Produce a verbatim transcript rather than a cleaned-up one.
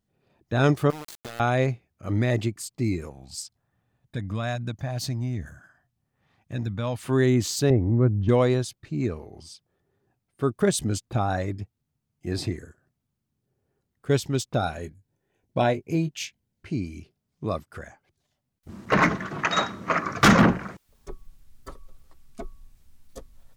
Down from the sky a magic steals to glad the passing ear, and the belfries sing with joyous peals, for Christmastide is here. Christmastide by H P Lovecraft.